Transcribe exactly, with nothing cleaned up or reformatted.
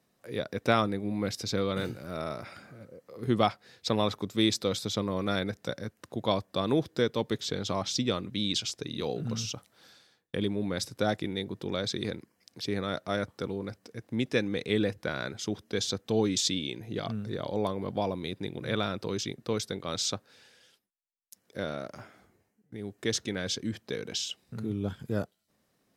ja, ja tämä on niin mun mielestä sellainen ää, hyvä sanalaskut viisitoista sanoo näin, että, että kuka ottaa nuhteet opikseen saa sijan viisasten joukossa. Mm-hmm. Eli mun mielestä tämäkin niin kuin tulee siihen, siihen ajatteluun, että, että miten me eletään suhteessa toisiin ja, mm. ja ollaanko me valmiit niin kuin elämään toisi, toisten kanssa ää, niin kuin keskinäisessä yhteydessä. Kyllä, ja